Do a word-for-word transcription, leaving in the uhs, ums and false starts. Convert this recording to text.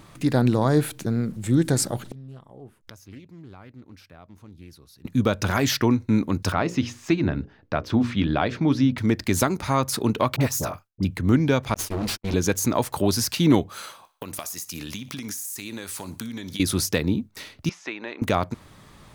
die dann läuft, dann wühlt das auch in mir auf. Das Leben, Leiden und Sterben von Jesus in über drei Stunden und dreißig Szenen. Dazu viel Live-Musik mit Gesangparts und Orchester. Die Gmünder Passionsspiele setzen auf großes Kino. Und was ist die Lieblingsszene von Bühnen Jesus Danny? Die Szene im Garten